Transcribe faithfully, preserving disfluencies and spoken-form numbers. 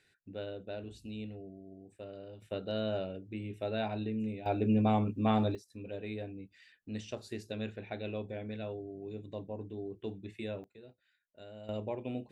ب- بقاله سنين و ف فده بي فده يعلّمني يعلّمني مع معنى الاستمرارية، إن إن الشخص يستمر في الحاجة اللي هو بيعملها ويفضل برضه top فيها وكده. آآ برضه ممكن